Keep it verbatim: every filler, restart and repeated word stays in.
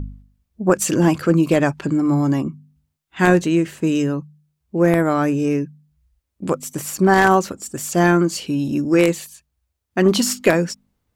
What's it like when you get up in the morning? How do you feel? Where are you? What's the smells? What's the sounds? Who are you with? And just go